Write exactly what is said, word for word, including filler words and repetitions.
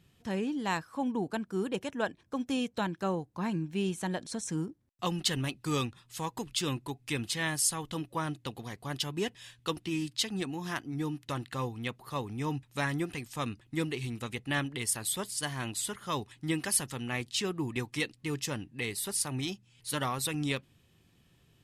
thấy là không đủ căn cứ để kết luận công ty Toàn Cầu có hành vi gian lận xuất xứ. Ông Trần Mạnh Cường, Phó Cục trưởng Cục Kiểm tra sau thông quan Tổng cục Hải quan cho biết, công ty trách nhiệm hữu hạn nhôm Toàn Cầu nhập khẩu nhôm và nhôm thành phẩm, nhôm địa hình vào Việt Nam để sản xuất ra hàng xuất khẩu, nhưng các sản phẩm này chưa đủ điều kiện tiêu chuẩn để xuất sang Mỹ. Do đó, doanh nghiệp